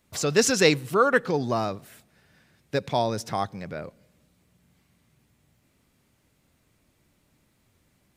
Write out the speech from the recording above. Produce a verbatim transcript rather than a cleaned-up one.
So this is a vertical love that Paul is talking about.